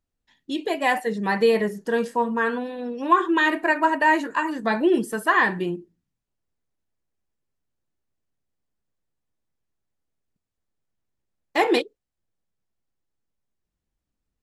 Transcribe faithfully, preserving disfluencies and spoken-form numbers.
E pegar essas madeiras e transformar num, num armário para guardar as, as bagunças, sabe? É mesmo.